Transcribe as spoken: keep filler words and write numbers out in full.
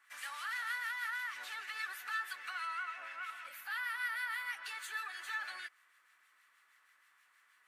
No, I can't be responsible if I get you in trouble.